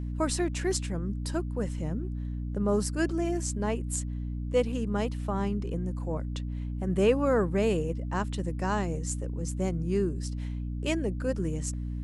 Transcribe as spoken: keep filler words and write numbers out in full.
For Sir Tristram took with him the most goodliest knights that he might find in the court, and they were arrayed after the guise that was then used, in the goodliest